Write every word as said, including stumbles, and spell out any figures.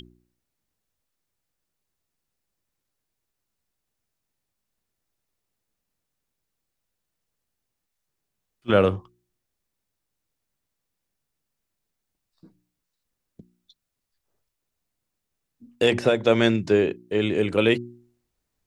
Claro. Exactamente. El, el colegio